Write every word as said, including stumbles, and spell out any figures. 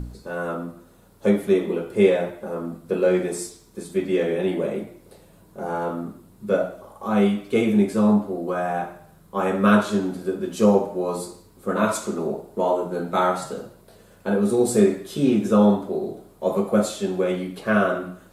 Um, hopefully it will appear um, below this, this video anyway. Um, but I gave an example where I imagined that the job was for an astronaut rather than barrister. And it was also a key example of a question where you can